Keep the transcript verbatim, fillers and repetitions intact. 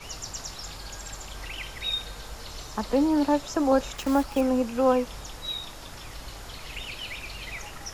А ты мне нравишься больше, чем Афина и Джой.